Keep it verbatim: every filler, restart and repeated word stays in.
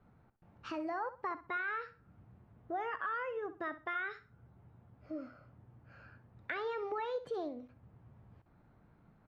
Hello, Papa. Where are you, Papa? I am waiting.